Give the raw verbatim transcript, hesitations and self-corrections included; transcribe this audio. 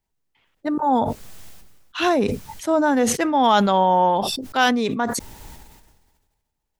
でも、はい、そうなんです。でも、あの、他に、まあ、